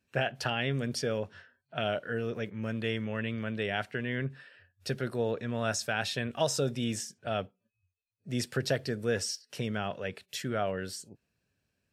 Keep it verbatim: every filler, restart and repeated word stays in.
that time until uh, early, like Monday morning, Monday afternoon. Typical M L S fashion. Also, these uh, these protected lists came out like two hours